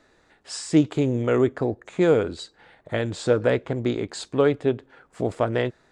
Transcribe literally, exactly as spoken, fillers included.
seeking miracle cures, and so they can be exploited for financial